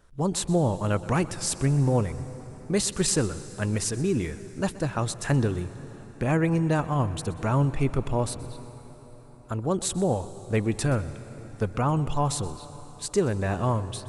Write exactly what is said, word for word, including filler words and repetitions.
Once more on a bright spring morning, Miss Priscilla and Miss Amelia left the house tenderly, bearing in their arms the brown paper parcels. And once more they returned, the brown parcels still in their arms.